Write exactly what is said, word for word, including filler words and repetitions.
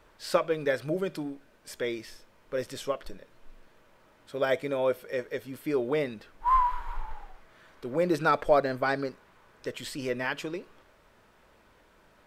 something that's moving through space, but it's disrupting it. So like, you know, if, if, if you feel wind, the wind is not part of the environment that you see here naturally.